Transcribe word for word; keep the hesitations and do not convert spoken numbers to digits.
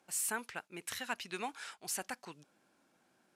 simple, mais très rapidement, on s'attaque au